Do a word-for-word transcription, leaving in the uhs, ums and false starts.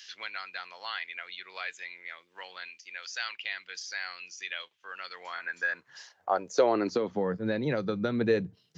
just went on down the line, you know, utilizing, you know, Roland, you know, Sound Canvas sounds, you know, for another one, and then on so on and so forth. And then, you know, the limited